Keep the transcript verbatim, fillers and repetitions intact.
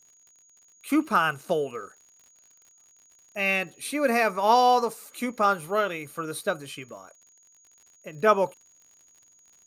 coupon folder. And she would have all the coupons ready for the stuff that she bought. And double